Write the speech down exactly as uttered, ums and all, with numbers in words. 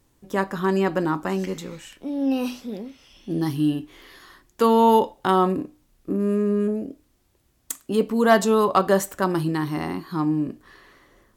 क्या कहानियाँ बना पाएंगे जोश? नहीं नहीं तो आम, ये पूरा जो अगस्त का महीना है हम